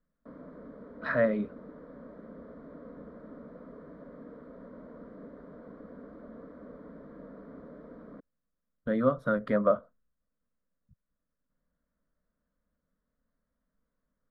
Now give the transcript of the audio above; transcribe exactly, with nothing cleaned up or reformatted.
الحقيقية. أيوه، سنة كام بقى؟